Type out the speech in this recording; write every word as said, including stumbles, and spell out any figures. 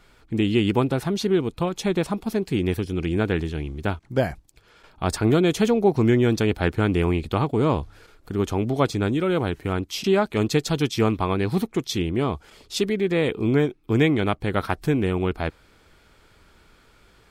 근데 이게 이번 달 삼십일부터 최대 삼 퍼센트 이내 수준으로 인하될 예정입니다. 네. 아, 작년에 최종고 금융위원장이 발표한 내용이기도 하고요. 그리고 정부가 지난 일월에 발표한 취약 연체 차주 지원 방안의 후속 조치이며 십일일에 은행, 은행연합회가 같은 내용을 발